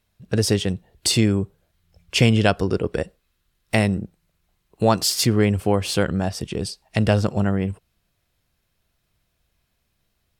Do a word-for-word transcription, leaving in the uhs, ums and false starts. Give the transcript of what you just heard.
a decision to change it up a little bit and wants to reinforce certain messages and doesn't want to reinforce